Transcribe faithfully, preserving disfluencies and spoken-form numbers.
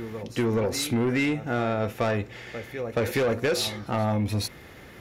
do a little smoothie uh, if I if I feel like, if I feel like this. Um, so